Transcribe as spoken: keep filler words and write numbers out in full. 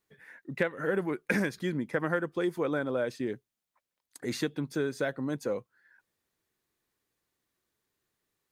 Kevin Huerter was, excuse me, Kevin Huerter played for Atlanta last year. They shipped him to Sacramento.